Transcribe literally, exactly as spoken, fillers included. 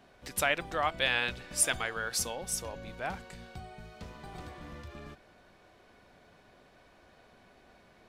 It's item drop and semi-rare soul, so I'll be back.